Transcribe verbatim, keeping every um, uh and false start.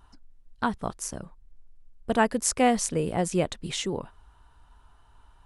I thought so, but I could scarcely as yet be sure.